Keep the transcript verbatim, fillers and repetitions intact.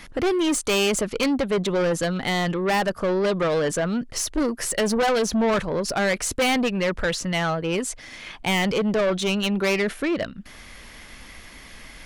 But in these days of individualism and radical liberalism, spooks, as well as mortals, are expanding their personalities and indulging in greater freedom.